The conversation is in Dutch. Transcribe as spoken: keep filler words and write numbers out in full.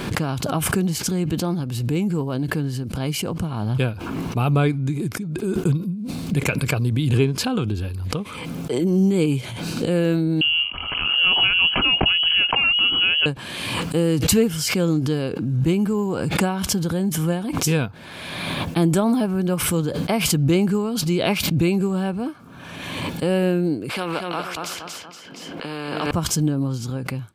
kaart af kunnen strepen, dan hebben ze bingo en dan kunnen ze een prijsje ophalen. Ja, maar, maar dat kan, kan niet bij iedereen hetzelfde zijn dan, toch? Uh, nee. Um, Uh, uh, twee verschillende bingo-kaarten erin verwerkt. Ja. En dan hebben we nog voor de echte bingo'ers, die echt bingo hebben, uh, gaan we acht uh, aparte nummers drukken.